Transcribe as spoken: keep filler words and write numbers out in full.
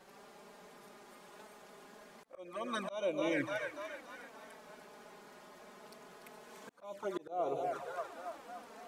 Non andare lì. Cazzo gli dare.